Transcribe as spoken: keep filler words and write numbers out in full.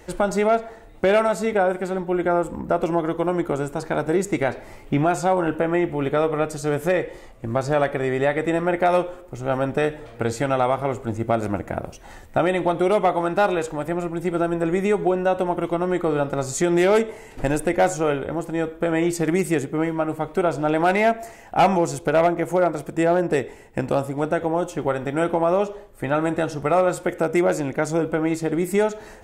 expansivas, pero aún así, cada vez que salen publicados datos macroeconómicos de estas características, y más aún el P M I publicado por el H S B C, en base a la credibilidad que tiene el mercado, pues obviamente presiona a la baja los principales mercados. También en cuanto a Europa, comentarles, como decíamos al principio también del vídeo, buen dato macroeconómico durante la sesión de hoy. En este caso el, hemos tenido P M I servicios y P M I manufacturas en Alemania. Ambos esperaban que fueran respectivamente en torno a cincuenta coma ocho y cuarenta y nueve coma dos. Finalmente han superado las expectativas, y en el caso del P M I servicios